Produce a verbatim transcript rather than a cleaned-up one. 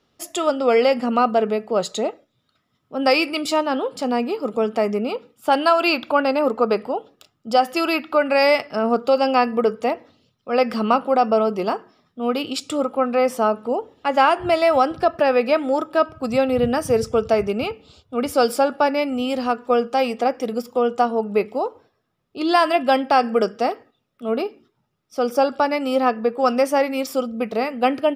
ಅಷ್ಟು ಒಂದು ಒಳ್ಳೆ ಘಮ ಬರಬೇಕು ಅಷ್ಟೇ. ಒಂದು ಐದು ನಿಮಿಷ ನಾನು ಚೆನ್ನಾಗಿ ಹುರ್ಕೊಳ್ತಾ ಇದ್ದೀನಿ. ಸಣ್ಣ ಉರಿ ಇಟ್ಕೊಂಡೇ ಹುರ್ಕೋಬೇಕು. ಜಾಸ್ತಿ ಉರಿ ಇಟ್ಕೊಂಡ್ರೆ ಹೊತ್ತೋದಂಗೆ ಆಗಿಬಿಡುತ್ತೆ, ಒಳ್ಳೆ ಘಮ ಕೂಡ ಬರೋದಿಲ್ಲ. ನೋಡಿ ಇಷ್ಟು ಹುರ್ಕೊಂಡ್ರೆ ಸಾಕು. ಅದಾದಮೇಲೆ ಒಂದು ಕಪ್ ರವೆಗೆ ಮೂರು ಕಪ್ ಕುದಿಯೋ ನೀರನ್ನು ಸೇರಿಸ್ಕೊಳ್ತಾ ಇದ್ದೀನಿ. ನೋಡಿ ಸ್ವಲ್ಪ ಸ್ವಲ್ಪನೇ ನೀರು ಹಾಕ್ಕೊಳ್ತಾ ಈ ಥರ ತಿರುಗಿಸ್ಕೊಳ್ತಾ ಹೋಗಬೇಕು, ಇಲ್ಲ ಅಂದರೆ ಗಂಟು ಆಗಿಬಿಡುತ್ತೆ. ನೋಡಿ ಸ್ವಲ್ಪ ಸ್ವಲ್ಪನೇ ನೀರು ಹಾಕಬೇಕು. ಒಂದೇ ಸಾರಿ ನೀರು ಸುರಿದ್ಬಿಟ್ರೆ ಗಂಟು ಗಂಟು